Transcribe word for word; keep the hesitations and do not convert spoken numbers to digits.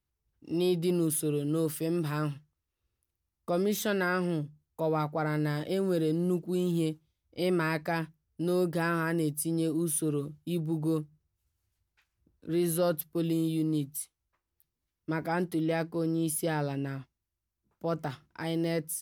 n'ịdị n'usoro n'ofe mba ahụ. Kọmishọna ahụ kọwakwara na enwere nnukwu ihe ịma aka n'oge ahụ a na-etinye usoro ibugo Resort Polling Unit maka ntuliaka onyeisiala na pọta I N E C